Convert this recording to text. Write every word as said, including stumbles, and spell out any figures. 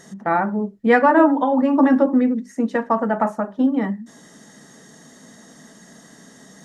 Trago. E agora alguém comentou comigo que sentia falta da paçoquinha.